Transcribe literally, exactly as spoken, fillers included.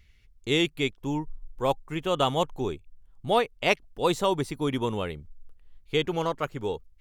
এই কে'কটোৰ প্ৰকৃত দামতকৈ মই এক পইচাও বেছিকৈ দিব নোৱাৰিম! সেইটো মনত ৰাখিব!